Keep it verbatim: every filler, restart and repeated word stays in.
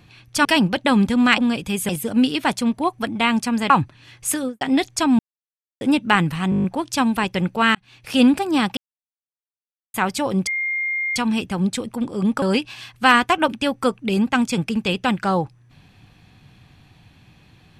Trong cảnh bất đồng thương mại công nghệ thế giới giữa Mỹ và Trung Quốc vẫn đang trong giai đoạn, sự rạn nứt trong giữa Nhật Bản và Hàn Quốc trong vài tuần qua khiến các nhà kinh tế xáo trộn trong hệ thống chuỗi cung ứng tới và tác động tiêu cực đến tăng trưởng kinh tế toàn cầu.